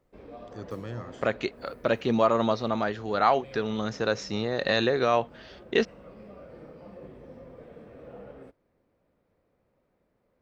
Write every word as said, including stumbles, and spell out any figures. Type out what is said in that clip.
Eu também acho. Pra, que, pra quem mora numa zona mais rural, ter um Lancer assim é, é legal. E